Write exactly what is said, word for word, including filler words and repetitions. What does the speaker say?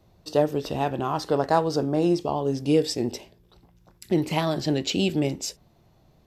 ever to have an Oscar. Like, I was amazed by all his gifts and, and talents and achievements.